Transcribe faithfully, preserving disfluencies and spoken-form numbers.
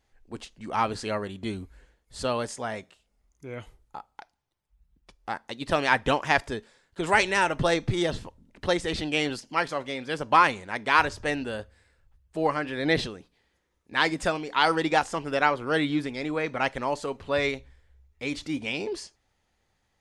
which you obviously already do. So it's like, yeah, I, I, you telling me I don't have to? Because right now to play P S PlayStation games, Microsoft games, there's a buy-in. I gotta spend the four hundred initially. Now you're telling me I already got something that I was already using anyway, but I can also play H D games?